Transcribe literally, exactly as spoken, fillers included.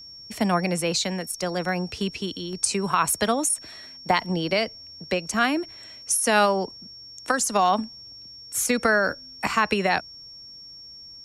an organization that's delivering P P E to hospitals that need it big time. So first of all, super happy that